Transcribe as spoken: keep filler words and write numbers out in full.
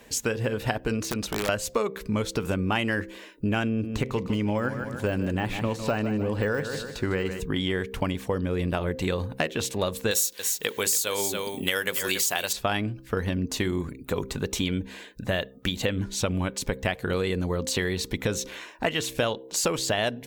that have happened since we last spoke, most of them minor. None tickled me more than the Nationals signing Will Harris to a three-year, twenty-four million dollars deal. I just love this. It was so, so narratively satisfying for him to go to the team that beat him somewhat spectacularly in the World Series, because I just felt so sad